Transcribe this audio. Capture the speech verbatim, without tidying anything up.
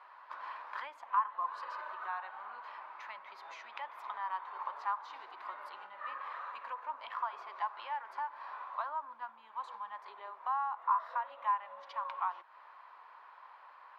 დღეს არ გვაქვს ესეთი გარემო, ჩვენთვის მშვიდად წყნარად ვიყოთ სახლში, ვიკითხოთ წიგნები. ვფიქრობ, რომ ეხლა ის ეტაპია, როცა ყველამ უნდა მიიღოს მონაწილეობა ახალი გარემოს ჩამოყალიბებაში.